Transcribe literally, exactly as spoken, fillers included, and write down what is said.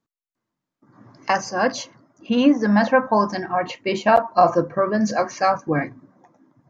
As such, he is the Metropolitan Archbishop of the Province of Southwark.